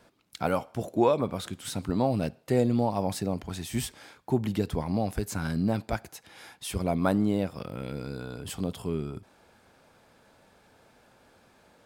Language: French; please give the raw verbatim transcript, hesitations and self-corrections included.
Alors pourquoi ? Bah parce que tout simplement on a tellement avancé dans le processus qu'obligatoirement en fait ça a un impact sur la manière, euh, sur notre